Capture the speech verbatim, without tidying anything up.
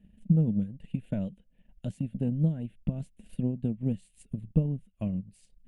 moment he felt as if the knife passed through the wrists of both arms.